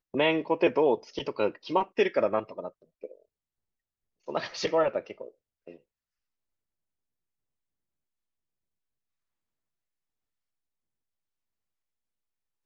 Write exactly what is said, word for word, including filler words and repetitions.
麺粉ってどう月とか決まってるからなんとかなったんですけど、そんな感じで来られたら結構、え、